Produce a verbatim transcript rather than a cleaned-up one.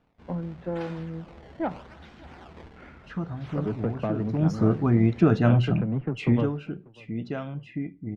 Und ähm, ja. 车塘村湖是宗祠，位于浙江省衢州市衢江区与